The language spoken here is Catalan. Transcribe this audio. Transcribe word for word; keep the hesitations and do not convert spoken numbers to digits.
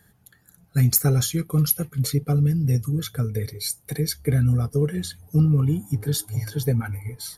La instal·lació consta principalment de dues calderes, tres granuladores, un molí i tres filtres de mànegues.